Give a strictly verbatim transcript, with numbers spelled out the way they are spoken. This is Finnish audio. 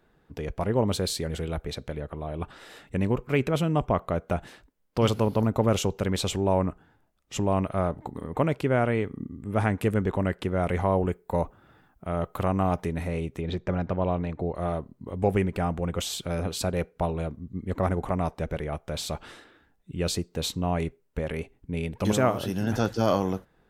pari-kolme sessioon, niin se oli läpi se peli aika lailla. Ja niin kuin riittävän sellainen napakka, että toisaalta on tuommoinen cover-shooteri, missä sulla on, sulla on äh, konekivääri, vähän kevyempi konekivääri, haulikko, äh, granaatin heitin, sitten tämmöinen tavallaan niin kuin, äh, bovi, mikä ampuu niin kuin, äh, sädepalloja, joka on vähän niin kuin granaattia periaatteessa, ja sitten sniperi. Niin, tommosia... Joo, siinä ne taitaa olla